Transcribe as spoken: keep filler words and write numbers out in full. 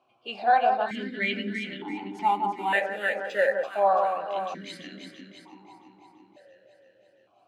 He heard a muffled grating sound and saw the black night jerk forward and intercept.